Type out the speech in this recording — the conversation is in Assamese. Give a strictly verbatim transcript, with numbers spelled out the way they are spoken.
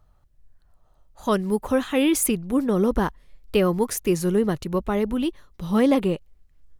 সন্মুখৰ শাৰীৰ ছীটবোৰ নল'বা। তেওঁ মোক ষ্টেজলৈ মাতিব পাৰে বুলি ভয় লাগে।